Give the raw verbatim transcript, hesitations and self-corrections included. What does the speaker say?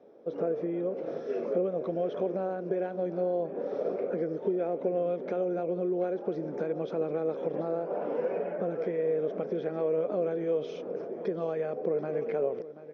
Está decidido, pero bueno, como es jornada en verano y no hay que tener cuidado con el calor en algunos lugares, pues intentaremos alargar la jornada para que los partidos sean a horarios que no haya problema del calor.